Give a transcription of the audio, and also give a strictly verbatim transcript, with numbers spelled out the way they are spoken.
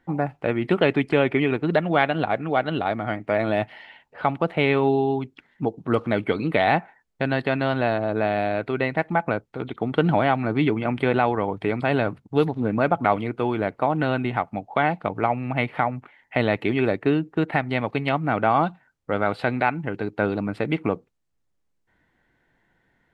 Không ta, tại vì trước đây tôi chơi kiểu như là cứ đánh qua đánh lại đánh qua đánh lại mà hoàn toàn là không có theo một luật nào chuẩn cả, cho nên cho nên là là tôi đang thắc mắc, là tôi cũng tính hỏi ông là ví dụ như ông chơi lâu rồi thì ông thấy là với một người mới bắt đầu như tôi là có nên đi học một khóa cầu lông hay không, hay là kiểu như là cứ cứ tham gia một cái nhóm nào đó rồi vào sân đánh rồi từ từ là mình sẽ biết luật.